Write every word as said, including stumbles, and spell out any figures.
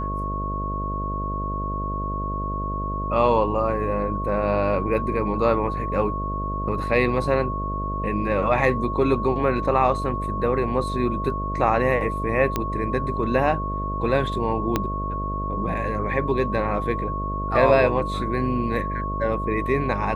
اه والله يعني انت بجد كان الموضوع يبقى مضحك قوي. انت متخيل مثلا ان واحد بكل الجمل اللي طالعه اصلا في الدوري المصري واللي بتطلع عليها افيهات والترندات دي كلها كلها مش تبقى موجوده. بح- انا بحبه جدا على فكره. تخيل اه بقى والله. ماتش بين فرقتين